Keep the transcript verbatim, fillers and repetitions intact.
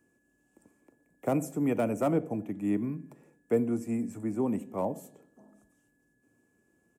Kannst du mir deine Sammelpunkte geben, wenn du sie sowieso nicht brauchst?